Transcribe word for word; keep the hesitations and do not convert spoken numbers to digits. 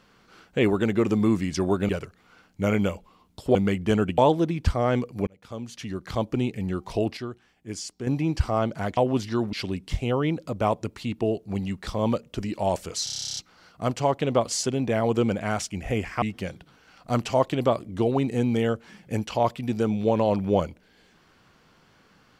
Hey, we're going to go to the movies or we're going to together. No, no, no. Quality, make dinner together. Quality time when it comes to your company and your culture is spending time. How was your actually caring about the people when you come to the office? I'm talking about sitting down with them and asking, hey, how weekend? I'm talking about going in there and talking to them one-on-one.